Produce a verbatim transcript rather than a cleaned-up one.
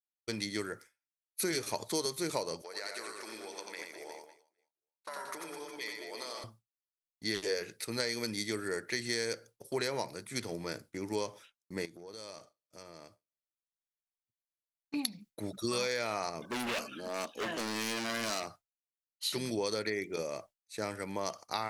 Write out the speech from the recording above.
问题就是最好做的最好的国家就是中国和美国，但是中国和美国呢也存在一个问题，就是这些互联网的巨头们，比如说美国的呃谷歌呀、微软呐、OpenAI 呀，中国的这个像什么阿